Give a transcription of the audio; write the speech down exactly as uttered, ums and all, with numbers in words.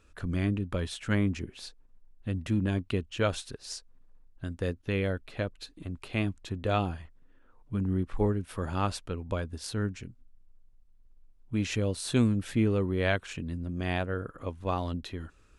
commanded by strangers, and do not get justice, and that they are kept in camp to die when reported for hospital by the surgeon. We shall soon feel a reaction in the matter of volunteer